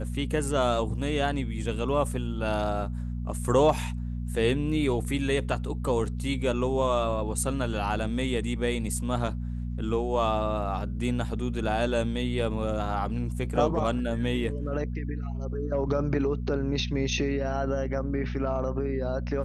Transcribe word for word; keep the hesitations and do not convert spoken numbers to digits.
في كذا اغنيه يعني بيشغلوها في الافراح، فاهمني؟ وفي اللي هي بتاعت اوكا اورتيجا اللي هو وصلنا للعالميه دي، باين اسمها، اللي هو عدينا حدود العالميه، عاملين فكره طبعا. وجهنميه. وانا راكب العربية وجنبي القطة المشمشية قاعدة جنبي في العربية، هاتلي